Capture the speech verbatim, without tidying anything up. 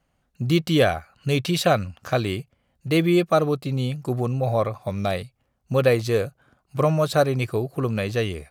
"द्वितीया (नैथि सान) खालि देवी पार्वतीनि गुबुन महर हमनाय मोदायजो ब्रह्मचारिणीखौ खुलुमनाय जायो।"